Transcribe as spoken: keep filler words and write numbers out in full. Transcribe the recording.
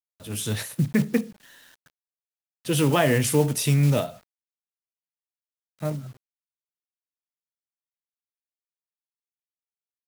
就是就是外人说不清的。他